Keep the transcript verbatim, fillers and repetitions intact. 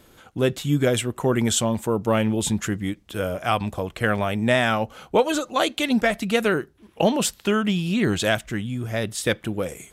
led to you guys recording a song for a Brian Wilson tribute uh, album called Caroline Now. What was it like getting back together almost thirty years after you had stepped away?